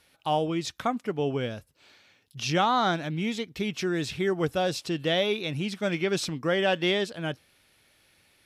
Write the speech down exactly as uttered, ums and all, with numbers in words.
always comfortable with. John, a music teacher, is here with us today, and he's going to give us some great ideas. And I